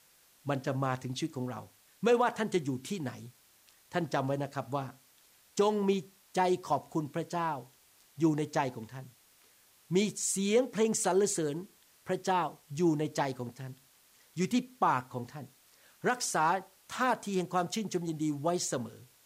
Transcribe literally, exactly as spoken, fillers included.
มันจะมาถึงชีวิตของเราไม่ว่าท่านจะอยู่ที่ไหนท่านจำไว้นะครับว่าจงมีใจขอบคุณพระเจ้าอยู่ในใจของท่านมีเสียงเพลงสรรเสริญพระเจ้าอยู่ในใจของท่านอยู่ที่ปากของท่านรักษาท่าทีแห่งความชื่นชมยินดีไว้เสมอ